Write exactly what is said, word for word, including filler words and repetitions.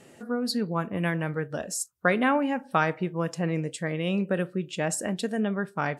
rows we want in our numbered list. Right now we have five people attending the training, but if we just enter the number five